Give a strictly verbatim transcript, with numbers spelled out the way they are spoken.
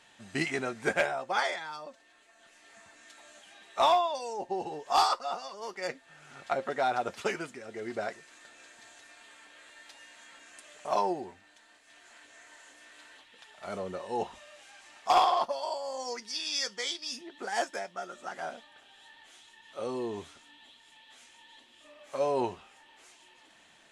Beating him down. Bye, Al. Oh! Oh! Okay. I forgot how to play this game. Okay, we back. Oh! I don't know. Oh! Oh! Yeah, baby! Blast that mother sucker. Oh. Oh.